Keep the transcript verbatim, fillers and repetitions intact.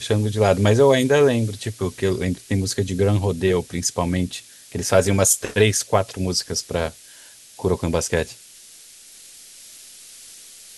deixando de lado. Mas eu ainda lembro, tipo, que eu lembro que tem música de Gran Rodeo, principalmente, que eles fazem umas três, quatro músicas pra Kuroko no Basket.